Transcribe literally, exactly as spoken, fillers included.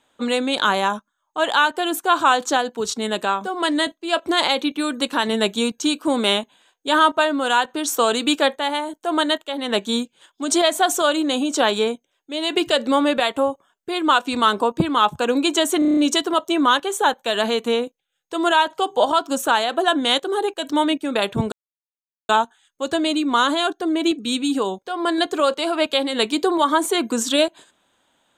कमरे में आया और आकर उसका हाल चाल पूछने लगा। तो मन्नत भी अपना एटीट्यूड दिखाने लगी, ठीक हूँ मैं। यहाँ पर मुराद फिर सॉरी भी करता है तो मन्नत कहने लगी, मुझे ऐसा सॉरी नहीं चाहिए, मेरे भी कदमों में बैठो, फिर माफ़ी मांगो, फिर माफ़ करूँगी, जैसे नीचे तुम अपनी माँ के साथ कर रहे थे। तो मुराद को बहुत गुस्सा आया, भला मैं तुम्हारे कदमों में क्यों बैठूँगा, वो तो मेरी माँ है और तुम मेरी बीवी हो। तो मन्नत रोते हुए कहने लगी, तुम वहाँ से गुजरे